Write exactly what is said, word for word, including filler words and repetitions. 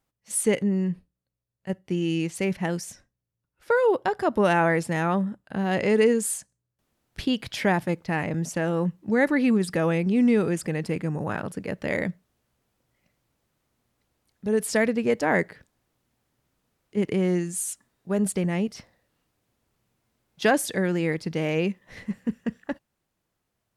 sitting at the safe house for a couple hours now. Uh, it is peak traffic time, so wherever he was going, you knew it was going to take him a while to get there. But it started to get dark. It is Wednesday night. Just earlier today,